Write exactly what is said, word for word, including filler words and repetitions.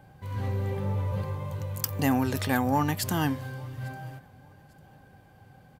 Then we'll declare war next time.